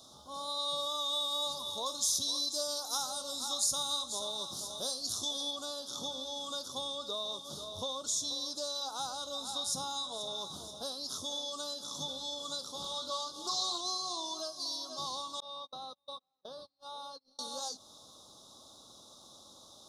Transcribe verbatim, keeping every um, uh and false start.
خورشید ارض و سما ای خونه خونه خدا، خورشید ارض و سما ای خونه خونه خدا، نور ایمان و وفا ای علی